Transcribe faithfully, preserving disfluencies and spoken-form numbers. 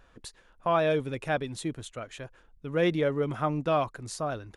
High over the cabin superstructure, the radio room hung dark and silent.